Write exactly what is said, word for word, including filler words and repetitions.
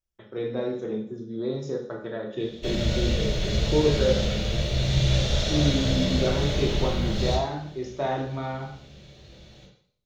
aprenda diferentes vivencias, para que, la- que experimente diferentes cosas. Y digamos que cuando ya esta alma